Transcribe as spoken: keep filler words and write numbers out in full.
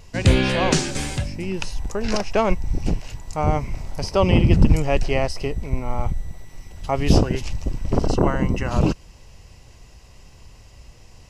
Ready, so she's pretty much done. Uh, I still need to get the new head gasket and uh, obviously this wiring job.